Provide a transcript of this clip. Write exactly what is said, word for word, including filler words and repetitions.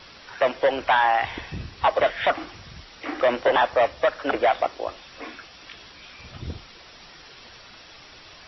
กำปงแต่อัปรักษกำปงแต่ประพฤติในยาปัจจุบัน